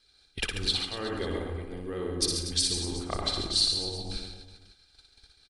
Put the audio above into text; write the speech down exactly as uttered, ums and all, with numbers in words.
It was hard going in the roads of Mister Wilcox's soul.